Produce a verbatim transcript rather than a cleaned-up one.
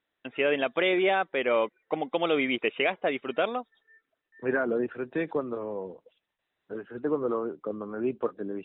ansiedad en la previa, pero ¿cómo, cómo lo viviste? ¿Llegaste a disfrutarlo? Mira, lo disfruté cuando lo disfruté cuando lo, cuando me vi por televisión.